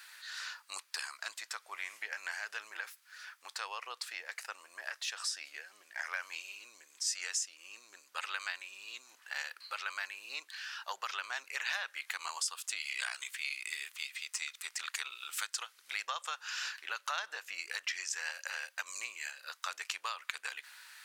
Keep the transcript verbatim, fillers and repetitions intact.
متهم. أنت تقولين بأن هذا الملف متورط في أكثر من مئة شخصية، من إعلاميين، من سياسيين، من برلمانيين برلمانيين أو برلمان إرهابي كما وصفتيه يعني في في في, في تلك الفترة، بالإضافة إلى قادة في أجهزة أمنية، قادة كبار كذلك.